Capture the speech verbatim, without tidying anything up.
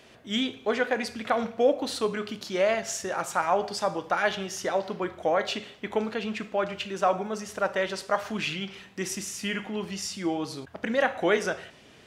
E hoje eu quero explicar um pouco sobre o que, que é essa autossabotagem, esse auto-boicote e como que a gente pode utilizar algumas estratégias para fugir desse círculo vicioso. A primeira coisa